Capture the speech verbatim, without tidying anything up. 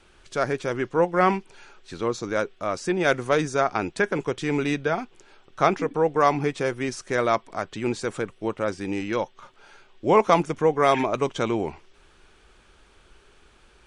H I V program. She's also the uh, senior advisor and technical team leader, country program H I V Scale Up at UNICEF headquarters in New York. Welcome to the program, uh, Doctor Luo.